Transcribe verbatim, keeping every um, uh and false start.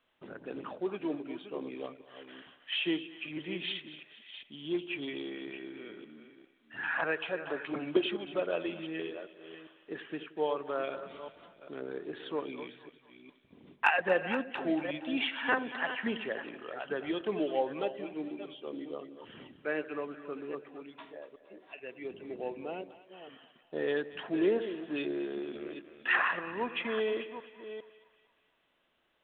یعنی خود جمهوری اسلامی ایران شکل‌گیریش یک حرکت و جنبشی بود بر علیه استکبار و اسرائیل. ادبیات تولیدیش هم تکمیل کردیم. ادبیات مقاومت جمهوری اسلامی ایران و انقلاب اسلامی ایران تولید کرد. ادبیات مقاومت تونست تحرک